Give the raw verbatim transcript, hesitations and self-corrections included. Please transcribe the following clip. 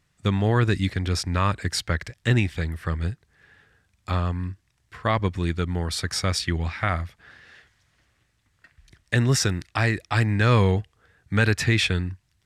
the more that you can just not expect anything from it, um, probably the more success you will have. And listen, I, I know meditation